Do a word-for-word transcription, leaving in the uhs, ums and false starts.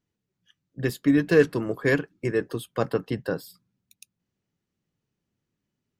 Despídete de tu mujer y de tus patatitas